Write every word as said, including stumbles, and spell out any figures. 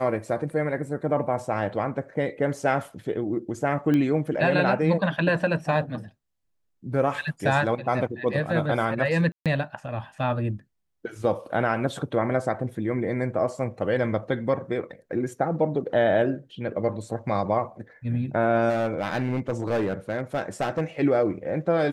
عليك ساعتين في ايام الاجازه كده اربع ساعات، وعندك كا- كام ساعه في في- وساعه كل يوم في لا الايام لا لا، العاديه. ممكن اخليها ثلاث ساعات مثلا. ثلاث براحتك، يس، ساعات لو في انت ال- عندك في القدره. الاجازه، انا انا بس في عن الايام نفسي التانيه لا صراحه صعبه جدا. بالظبط، انا عن نفسي كنت بعملها ساعتين في اليوم، لان انت اصلا طبيعي لما بتكبر بيبقى الاستيعاب برضه بيبقى اقل، عشان نبقى برضه صراحة مع بعض. جميل. آه عن وانت صغير، فاهم؟ فساعتين حلو قوي. انت